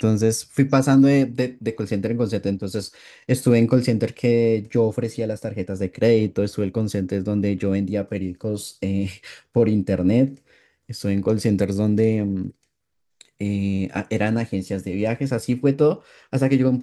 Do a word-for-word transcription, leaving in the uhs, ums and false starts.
Entonces fui pasando de, de, de call center en call center. Entonces estuve en call center que yo ofrecía las tarjetas de crédito, estuve en call centers donde yo vendía periódicos eh, por internet, estuve en call centers donde mm, eh, a- eran agencias de viajes, así fue todo, hasta que llegó un